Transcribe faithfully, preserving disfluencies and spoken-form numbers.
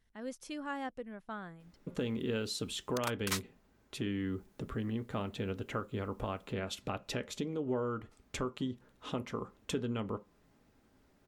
I was too high up and refined. The thing is subscribing to the premium content of the Turkey Hunter podcast by texting the word Turkey Hunter to the number